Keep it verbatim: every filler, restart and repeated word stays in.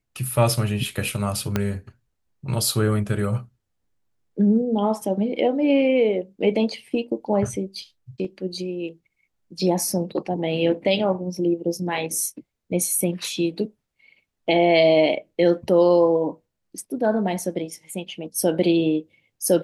que façam a gente questionar sobre o nosso eu interior. Hum, Nossa, eu me, eu me identifico com esse ti- tipo de, de assunto também. Eu tenho alguns livros mais nesse sentido. É, eu estou estudando mais sobre isso recentemente, sobre, sobre